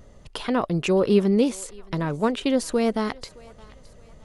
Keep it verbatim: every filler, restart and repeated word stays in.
I cannot enjoy even this, and I want you to swear that